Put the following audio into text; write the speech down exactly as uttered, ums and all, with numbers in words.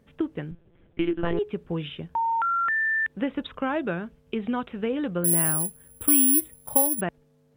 Ступин. Перезвоните позже. The subscriber is not available now. Please call back.